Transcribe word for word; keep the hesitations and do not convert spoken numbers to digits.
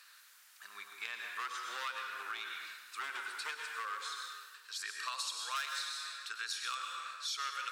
And we begin in verse one and we'll read through to the tenth verse as the apostle writes to this young servant